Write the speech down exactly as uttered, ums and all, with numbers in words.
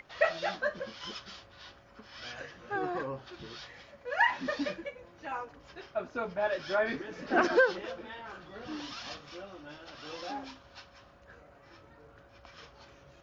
Jumped. I'm so bad at driving. Yeah, man, I'm grilling. I'm grilling, man. I grill that.